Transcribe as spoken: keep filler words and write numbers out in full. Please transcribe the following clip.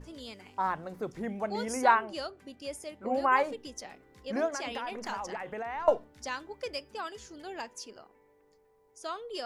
সাথে নিয়ে নেয়।อ่านหนังสือพิมพ์วันนี้หรือยังবিটিএস এর কোরিওগ্রাফি টিচার এবং চ্যারিনের চাচা জাঙ্গুককে দেখতে অনেক সুন্দর লাগছিল। সং